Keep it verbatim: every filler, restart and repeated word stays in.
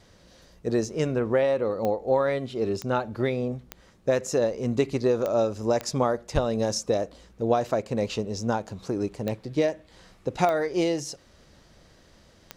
It is in the red or, or orange. It is not green. That's uh, indicative of Lexmark telling us that the Wi-Fi connection is not completely connected yet. The power is